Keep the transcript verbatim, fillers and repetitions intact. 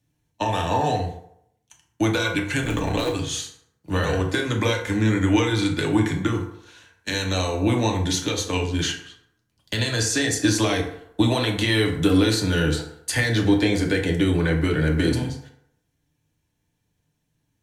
on our own without depending on others. Right. You know, within the black community, what is it that we can do? And uh, we want to discuss those issues. And in a sense, it's like we want to give the listeners tangible things that they can do when they're building their business. Mm-hmm.